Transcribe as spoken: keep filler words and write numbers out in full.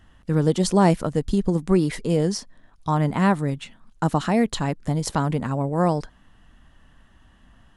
The religious life of the people of Brief is, on an average, of a higher type than is found in our world.